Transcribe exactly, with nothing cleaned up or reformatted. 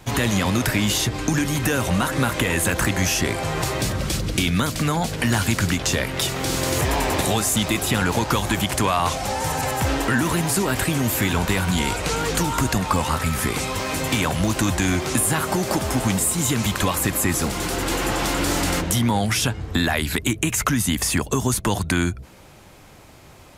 Italie en Autriche, où le leader Marc Marquez a trébuché. Et maintenant, la République tchèque. Rossi détient le record de victoires. Lorenzo a triomphé l'an dernier. Tout peut encore arriver. Et en Moto deux, Zarco court pour une sixième victoire cette saison. Dimanche, live et exclusif sur Eurosport deux.